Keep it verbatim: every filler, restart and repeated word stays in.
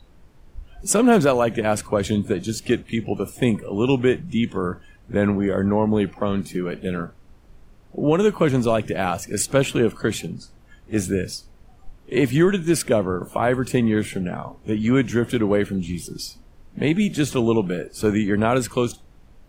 Sometimes I like to ask questions that just get people to think a little bit deeper than we are normally prone to at dinner. One of the questions I like to ask, especially of Christians, is this. If you were to discover five or ten years from now that you had drifted away from Jesus, maybe just a little bit so that you're not as close